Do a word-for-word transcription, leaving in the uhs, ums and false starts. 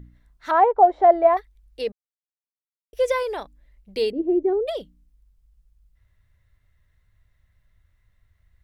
ହାଏ କୌଶଲ୍ୟା, ଏବେ ଯାଇନ? ଡେରି ହେଇଯାଉନି?